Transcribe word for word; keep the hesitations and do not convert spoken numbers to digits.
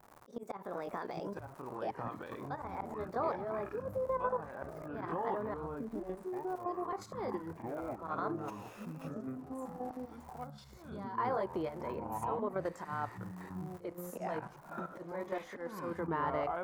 he's definitely coming. He's definitely yeah. coming. But as an adult, you're like, you do that? But as an yeah, adult, I don't know. Like, good question, Mom. Good question. Yeah, I like the ending. It's so over the top. It's yeah. like the marriage gesture is so dramatic.